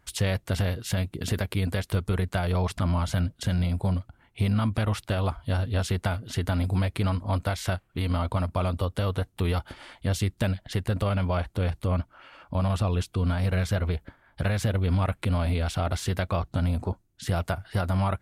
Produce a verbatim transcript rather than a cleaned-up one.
se, että se, se, sitä kiinteistöä pyritään joustamaan sen, sen niin kuin hinnan perusteella ja, ja sitä, sitä niin kuin mekin on, on tässä viime aikoina paljon toteutettu ja, ja sitten, sitten toinen vaihtoehto on, on osallistua näihin reservi, reservimarkkinoihin ja saada sitä kautta niin kuin sieltä, sieltä mark,